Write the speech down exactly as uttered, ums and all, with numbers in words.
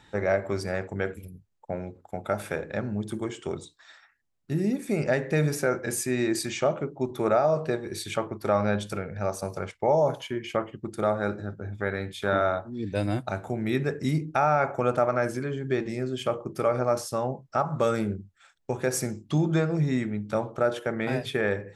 Pegar, cozinhar e comer com, com, com café. É muito gostoso. E, enfim, aí teve esse, esse, esse choque cultural, teve esse choque cultural, né, de tra- em relação ao transporte, choque cultural re- re- referente à, Comida, né? à comida e, a, quando eu estava nas Ilhas Ribeirinhas, o choque cultural em relação a banho. Porque, assim, tudo é no Rio, então, É. praticamente, é